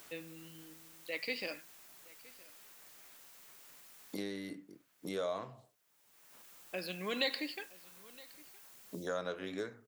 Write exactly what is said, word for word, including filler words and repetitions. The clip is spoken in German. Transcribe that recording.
In der Küche. Der Küche. Ja. Also nur in der Küche? Also nur in der Küche? Ja, in der Regel.